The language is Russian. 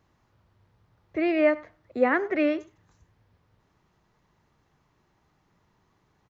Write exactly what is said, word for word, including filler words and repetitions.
привет я андрей